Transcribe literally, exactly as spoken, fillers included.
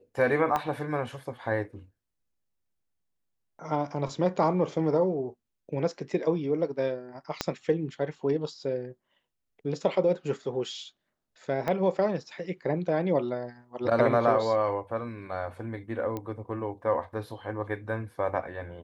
تقريبا احلى فيلم انا شفته في حياتي. آه، انا سمعت عنه الفيلم ده و... وناس كتير قوي يقول لك ده احسن فيلم مش عارف وايه، بس آه، لسه لحد دلوقتي ما شفتهوش. فهل هو فعلا يستحق الكلام ده يعني ولا ولا لا لا كلام لا لا، هو وخلاص؟ هو فعلا فيلم كبير قوي الجو ده كله وبتاع، واحداثه حلوه جدا، فلا يعني